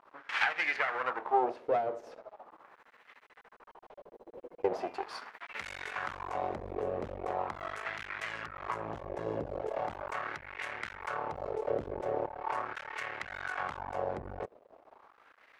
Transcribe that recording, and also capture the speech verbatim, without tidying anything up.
I think he's got one of the coolest flats in C Ts.